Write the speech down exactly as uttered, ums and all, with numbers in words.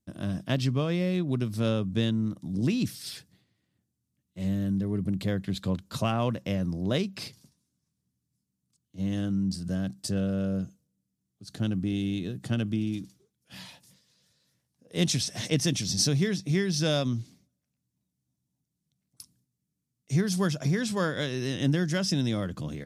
Uh, Ajiboye would have uh, been Leaf. And there would have been characters called Cloud and Lake. And that uh, was kind of be kind of be interesting. It's interesting. So here's here's um here's where here's where uh, and they're addressing in the article here.